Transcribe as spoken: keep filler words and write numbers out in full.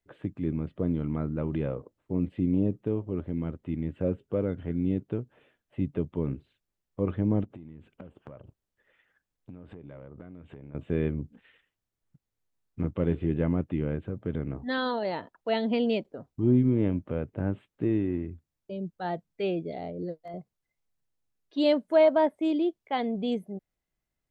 ciclismo español más laureado. Fonsi Nieto, Jorge Martínez Aspar, Ángel Nieto, Cito Pons. Jorge Martínez Aspar. No sé, la verdad, no sé, no sé. Me pareció llamativa esa, pero no. No, vea, fue Ángel Nieto. Uy, me empataste. Empaté ya. el- ¿Quién fue Vasily Kandinski?